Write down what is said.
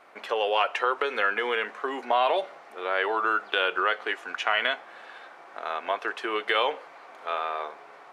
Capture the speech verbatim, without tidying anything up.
kilowatt turbine, their new and improved model that I ordered uh, directly from China uh, a month or two ago. Uh,